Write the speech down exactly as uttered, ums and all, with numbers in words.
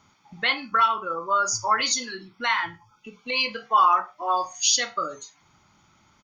Ben Browder was originally planned to play the part of Shepherd.